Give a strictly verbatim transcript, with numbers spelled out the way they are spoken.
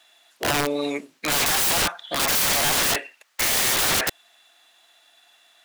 un